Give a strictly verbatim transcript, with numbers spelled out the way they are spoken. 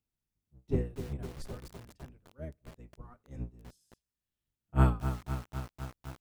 did, you know, Star Wars intended a wreck, but they brought in this uh, uh, uh, uh, uh,